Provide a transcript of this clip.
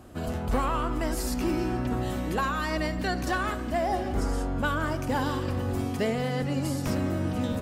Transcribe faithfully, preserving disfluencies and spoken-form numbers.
Promise keeper, light in the darkness, my God, there is